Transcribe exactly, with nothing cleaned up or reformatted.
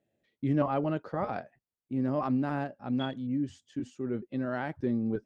you know, I want to cry. You know, I'm not I'm not used to sort of interacting with